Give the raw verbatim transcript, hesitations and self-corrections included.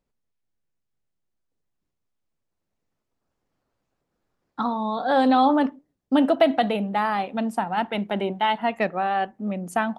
อ๋อเออเนาะมันมันก็เป็นประเด็นได้มันสามารถเป็นประเด็นได้ถ้าเกิดว่ามันสร้าง